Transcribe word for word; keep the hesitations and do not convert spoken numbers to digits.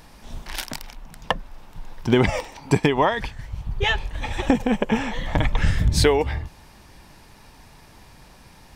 Did they, did they work? Yep. So